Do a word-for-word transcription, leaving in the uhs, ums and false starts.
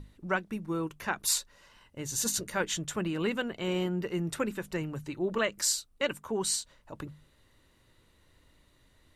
Rugby World Cups as assistant coach in twenty eleven and in twenty fifteen with the All Blacks, and of course helping